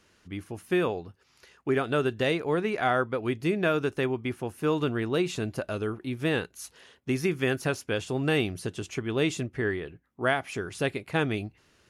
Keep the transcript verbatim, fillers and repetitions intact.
be fulfilled. We don't know the day or the hour, but we do know that they will be fulfilled in relation to other events. These events have special names, such as tribulation period, rapture, second coming,